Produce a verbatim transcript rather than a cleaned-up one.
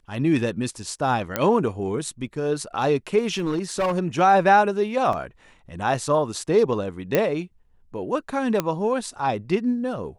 I knew that Mister Stiver owned a horse because I occasionally saw him drive out of the yard, and I saw the stable every day, but what kind of a horse I didn't know.